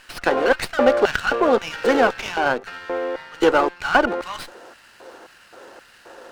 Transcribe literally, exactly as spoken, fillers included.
Skaņrakstā meklē harmoniju dziļākajā ēgā, un ja vēl darbu klausās